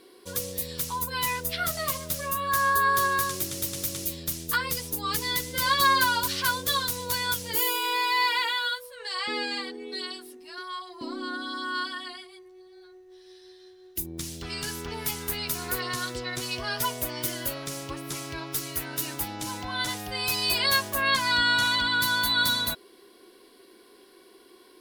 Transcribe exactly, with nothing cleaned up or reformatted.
or where I'm coming from. I just wanna know how long will this madness go on? You spin me around, turn me upside. What's the girl to do? Don't wanna see you frown.